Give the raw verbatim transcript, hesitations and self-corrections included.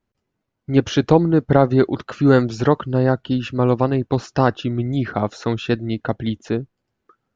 "Nieprzytomny prawie utkwiłem wzrok na jakiejś malowanej postaci mnicha w sąsiedniej kaplicy."